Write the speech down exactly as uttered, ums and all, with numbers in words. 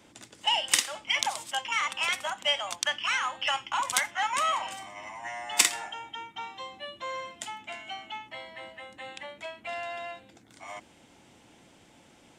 Hey, diddle diddle, the cat and the fiddle. The cow jumped over the moon.